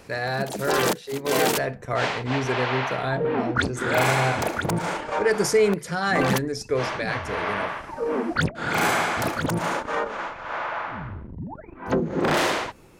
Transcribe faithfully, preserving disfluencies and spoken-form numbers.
That's her. She will get that cart and use it every time. And I'm just, uh, but at the same time, and this goes back to, you know,